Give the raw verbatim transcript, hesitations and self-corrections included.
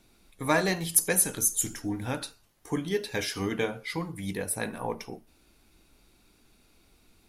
Weil er nichts Besseres zu tun hat, poliert Herr Schröder schon wieder sein Auto.